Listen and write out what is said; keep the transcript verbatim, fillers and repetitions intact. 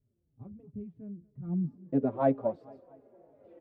Augmentation comes at a high cost.